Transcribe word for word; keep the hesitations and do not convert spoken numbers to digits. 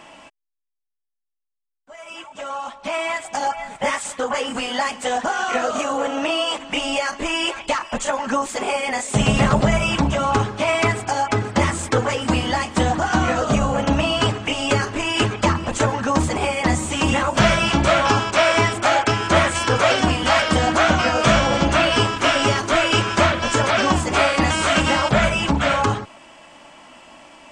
Wave your hands up, that's the way we like to. Girl, you and me, V I P, got Patron, Goose, and Hennessy. Now wave your hands up, that's the way we like to. Girl, you and me, V I P, got Patron, Goose, and Hennessy. Now wave your hands up, that's the way we like to. Girl, you and me, V I P, got Patron, Goose, and Hennessy. Now wave your